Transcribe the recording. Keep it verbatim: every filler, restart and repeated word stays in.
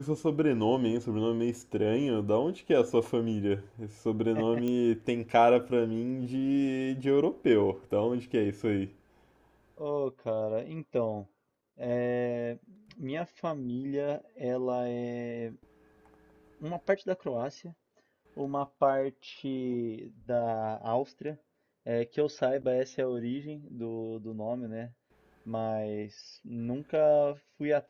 Seu sobrenome, hein? Sobrenome meio estranho. Da onde que é a sua família? Esse sobrenome tem cara pra mim de, de europeu. Da onde que é isso aí? Oh, cara, então, é, minha família, ela é uma parte da Croácia, uma parte da Áustria. É, que eu saiba, essa é a origem do, do nome, né? Mas nunca fui atrás